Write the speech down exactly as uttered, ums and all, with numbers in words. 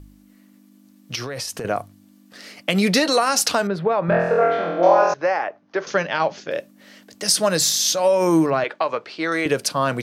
dressed it up. And you did last time as well. Methodation was that different outfit. But this one is so like of a period of time. We